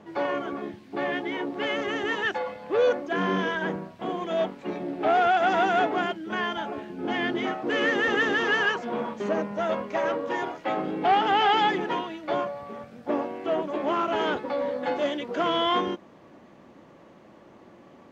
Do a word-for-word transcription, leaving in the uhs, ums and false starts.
And if this who died on a tree, oh, what matter? And if this set the captive free, oh, you know he walked, he walked on the water, and then he comes.